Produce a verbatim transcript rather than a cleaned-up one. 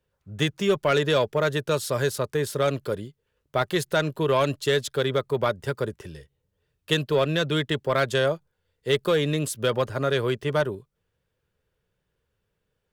ଦ୍ୱିତୀୟ ପାଳିରେ ଅପରାଜିତ ଶହେ ସତେଇଶ ରନ୍ କରି ପାକିସ୍ତାନକୁ ରନ୍ ଚେଜ୍ କରିବାକୁ ବାଧ୍ୟ କରିଥିଲେ, କିନ୍ତୁ ଅନ୍ୟ ଦୁଇଟି ପରାଜୟ ଏକ ଇନିଂସ୍ ବ୍ୟବଧାନରେ ହୋଇଥିବାରୁ